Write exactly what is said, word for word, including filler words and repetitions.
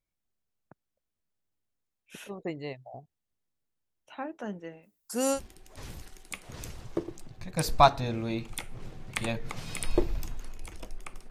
그때부터 이제 뭐 살짝 이제 그 Cred că spatele lui e.